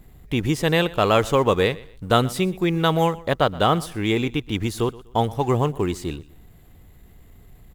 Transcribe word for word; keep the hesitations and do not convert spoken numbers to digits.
TV channel কালাৰ্ছৰ বাবে dancing queen নামৰ এটা ডান্স ৰিয়েলিটি টিভি শ্ব'ত অংশগ্ৰহণ কৰিছিল।